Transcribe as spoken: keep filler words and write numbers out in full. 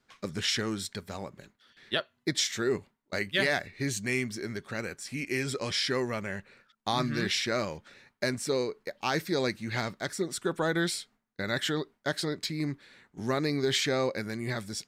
of the show's development. Yep. It's true. Like, yeah, yeah his name's in the credits. He is a showrunner on mm-hmm. this show. And so I feel like you have excellent scriptwriters, an extra excellent team running this show, and then you have this